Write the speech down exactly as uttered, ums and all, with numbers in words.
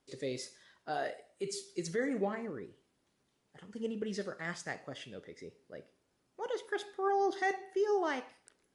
to face, uh, it's it's very wiry. I don't think anybody's ever asked that question though, Pixie. Like, what does Chris Pirillo's head feel like?